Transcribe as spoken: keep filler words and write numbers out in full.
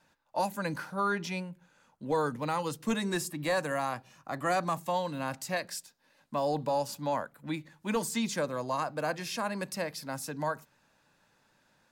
Offer an encouraging word. When I was putting this together, I, I grabbed my phone and I text my old boss, Mark. We, we don't see each other a lot, but I just shot him a text and I said, Mark,